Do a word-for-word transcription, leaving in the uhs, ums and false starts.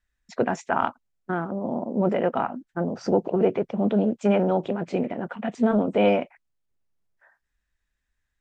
く出したあのモデルがあのすごく売れてて、本当に一年納期待ちみたいな形なので、